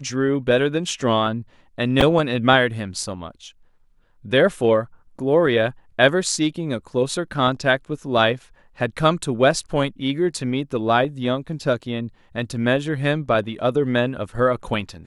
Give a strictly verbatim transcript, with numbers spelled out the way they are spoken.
Drew better than Strawn, and no one admired him so much. Therefore, Gloria, ever seeking a closer contact with life, had come to West Point eager to meet the lithe young Kentuckian and to measure him by the other men of her acquaintance.